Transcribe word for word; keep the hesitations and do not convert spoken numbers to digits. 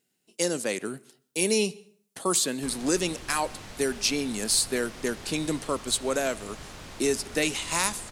innovator, any person who's living out their genius, their, their kingdom purpose, whatever, is they have